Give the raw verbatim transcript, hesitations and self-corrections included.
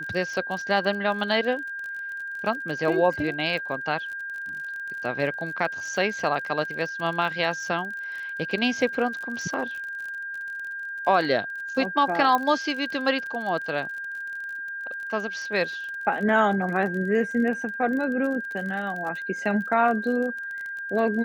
pudesse aconselhar da melhor maneira, pronto, mas é sim, o óbvio, sim. né? É contar. Eu estava a ver com um bocado de receio, sei lá, que ela tivesse uma má reação, é que eu nem sei por onde começar. Olha, fui Opa. tomar um pequeno almoço e vi o teu marido com outra. Estás a perceber? Pá, não, não vais dizer assim dessa forma bruta, não. Acho que isso é um bocado logo